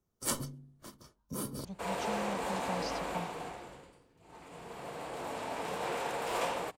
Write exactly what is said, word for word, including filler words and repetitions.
Приключения фантастика.